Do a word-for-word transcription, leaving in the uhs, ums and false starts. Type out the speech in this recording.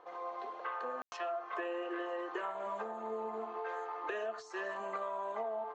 Chapelle d'en haut, bercez nos